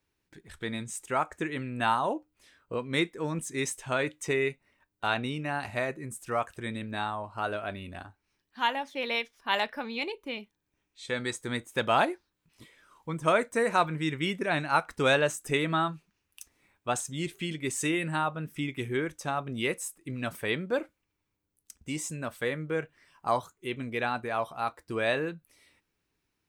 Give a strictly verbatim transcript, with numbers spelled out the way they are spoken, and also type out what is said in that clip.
Ich bin Instructor im Now und mit uns ist heute Anina, Head Instructorin im Now. Hallo Anina. Hallo Philipp, hallo Community. Schön bist du mit dabei. Und heute haben wir wieder ein aktuelles Thema, was wir viel gesehen haben, viel gehört haben, jetzt im November. Diesen November, auch eben gerade auch aktuell,